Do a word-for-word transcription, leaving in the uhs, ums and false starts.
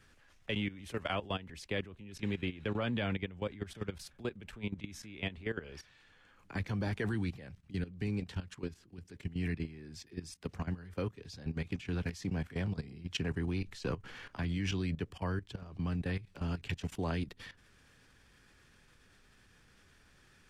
and you, you sort of outlined your schedule. Can you just give me the, the rundown again of what your sort of split between D C and here is? I come back every weekend. You know, being in touch with, with the community is is the primary focus, and making sure that I see my family each and every week. So I usually depart uh, Monday, uh, catch a flight.